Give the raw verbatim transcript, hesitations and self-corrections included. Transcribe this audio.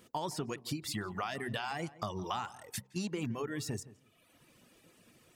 Also what keeps your ride or die alive. eBay Motors has...